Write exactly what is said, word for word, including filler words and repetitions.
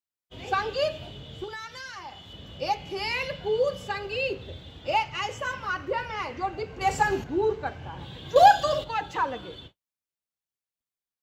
संगीत सुनाना है, एक खेल कूद संगीत एक ऐसा माध्यम है जो डिप्रेशन दूर करता है, जो तुमको अच्छा लगे।